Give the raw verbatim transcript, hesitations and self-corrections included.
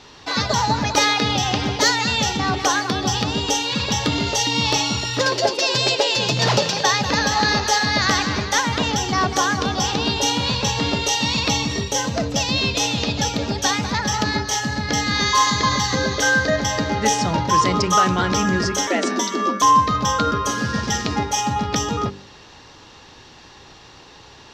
This song presenting by Manvi Music present.